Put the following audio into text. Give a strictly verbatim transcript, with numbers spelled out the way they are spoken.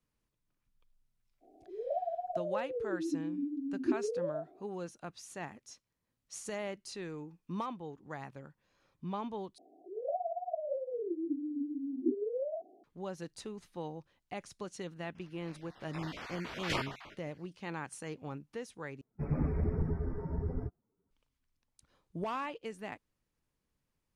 The white person, the customer who was upset, said to, mumbled rather, mumbled was a toothful expletive that begins with an, an N that we cannot say on this radio. Why is that?